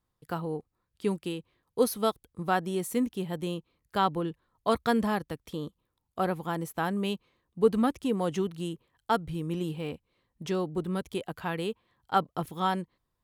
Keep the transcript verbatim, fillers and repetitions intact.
کہو کیونکہ اس وقت وادی سندھ کی حدیں کابل اور قندھار تک تھیں اور افغانستان میں بدھ مت کی موجودگی اب بھی ملی ہے جو بدھ مت کے اکھاڑے اب افغان